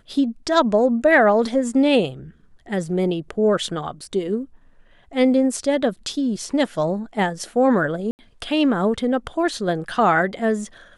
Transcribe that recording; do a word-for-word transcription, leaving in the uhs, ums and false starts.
He double-barreled his name, as many poor snobs do, and instead of T. Sniffle, as formerly, came out in a porcelain card as